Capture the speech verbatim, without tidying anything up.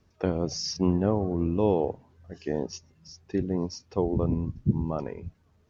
There is no law against stealing stolen money.